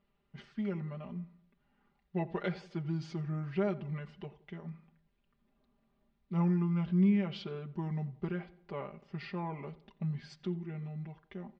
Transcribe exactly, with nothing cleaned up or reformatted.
Fel med den. Varpå Ester visar hur rädd hon är för dockan. När hon lugnat ner sig börjar hon berätta för Charlotte om historien om dockan.